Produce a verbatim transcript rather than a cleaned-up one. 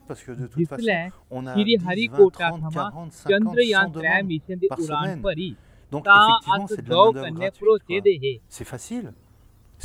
Parce que de toute façon, on a dix, vingt, trente, quarante, cinquante, cent demandes par semaine. Donc effectivement, c'est de la main-d'œuvre gratuite. C'est facile.